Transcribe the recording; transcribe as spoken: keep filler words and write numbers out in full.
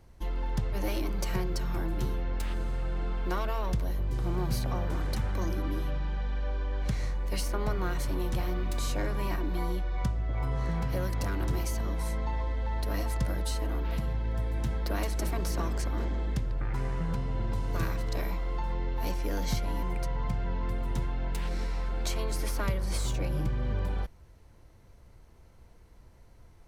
Or they intend to harm me. Not all, but almost all want to bully me. There's someone laughing again, surely at me. I look down at myself. Do I have bird shit on me? Do I have different socks on? Laughter. I feel ashamed. Change the side of the street.